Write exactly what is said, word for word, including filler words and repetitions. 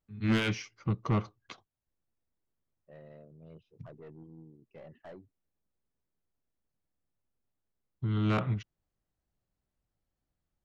ماشي فكرت. آه ماشي، الحاجة دي كائن حي؟ لا مش.